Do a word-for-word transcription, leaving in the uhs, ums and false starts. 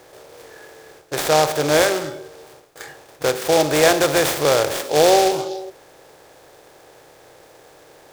this afternoon that formed the end of this verse. All